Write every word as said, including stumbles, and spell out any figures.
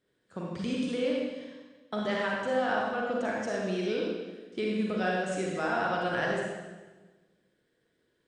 completely. Und er hatte auch mal Kontakt zu einem Mädel, die irgendwie überall passiert war, aber dann alles